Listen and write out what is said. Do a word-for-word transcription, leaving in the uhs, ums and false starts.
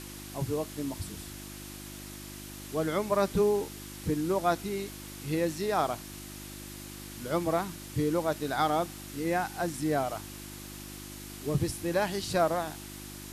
أو في وقت مخصوص. والعمرة في اللغة هي الزيارة. العمرة في لغة العرب هي الزيارة، وفي اصطلاح الشرع